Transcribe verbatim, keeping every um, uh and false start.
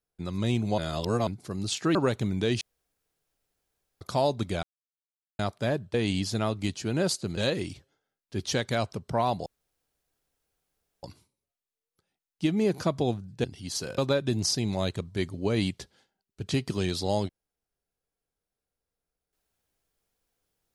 In the meanwhile, run from the street recommendation. I called the guy out that days, and I'll get you an estimate to check out the problem. Give me a couple of days, he said. Well, that didn't seem like a big wait, particularly as long